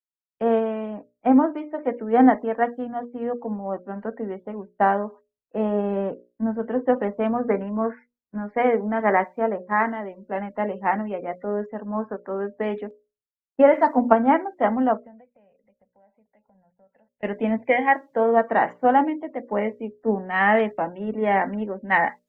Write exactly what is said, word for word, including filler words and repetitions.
Eh, hemos visto que tu vida en la tierra aquí no ha sido como de pronto te hubiese gustado. Eh, nosotros te ofrecemos, venimos, no sé, de una galaxia lejana, de un planeta lejano y allá todo es hermoso, todo es bello. ¿Quieres acompañarnos? Te damos la opción de que, de que puedas irte con nosotros, pero tienes que dejar todo atrás. Solamente te puedes ir tú, nada de familia, amigos, nada.